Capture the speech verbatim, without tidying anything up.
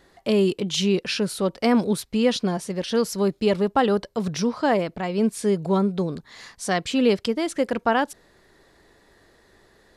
эй джи шестьсот эм успешно совершил свой первый полет в Чжухае, провинции Гуандун, сообщили в китайской корпорации.